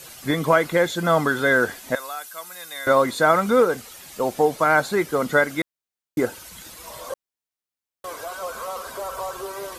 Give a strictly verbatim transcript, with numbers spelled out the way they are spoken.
Didn't quite catch the numbers there. Had a lot coming in there though. You sounding good. Go four, five, six. Gonna try to get you.